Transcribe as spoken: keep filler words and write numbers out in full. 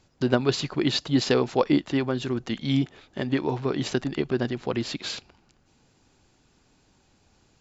the number sequence is T seven four eight three one zero D E and date of birth is thirteen April nineteen forty six.